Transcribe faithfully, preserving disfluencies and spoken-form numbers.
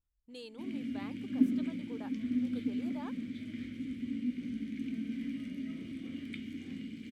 నేను మీ బ్యాంక్ కస్టమర్ని కూడా, మీకు తెలియదా?